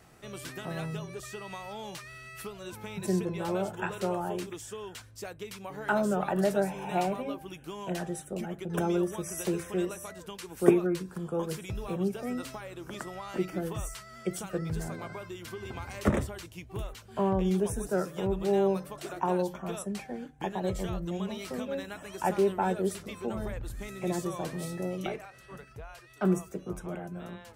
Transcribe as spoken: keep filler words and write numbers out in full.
Um, it's in vanilla. I feel like, I don't know, I never had it, and I just feel like vanilla is the safest flavor you can go with anything, because it's vanilla. Um, this is the herbal aloe concentrate. I got it in a mango flavor. I did buy this before, and I just like mango. Like, I'm sticking to what I know.